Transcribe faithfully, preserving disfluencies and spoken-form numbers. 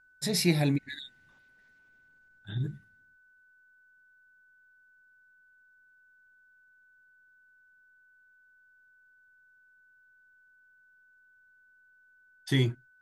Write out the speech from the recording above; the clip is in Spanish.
sé si es Almirante. Sí.